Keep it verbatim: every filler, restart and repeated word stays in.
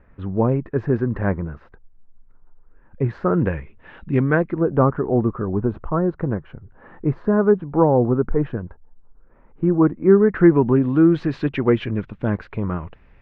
as white as his antagonist. A Sunday, the immaculate Doctor Oldacre with his pious connection, a savage brawl with a patient. He would irretrievably lose his situation if the facts came out.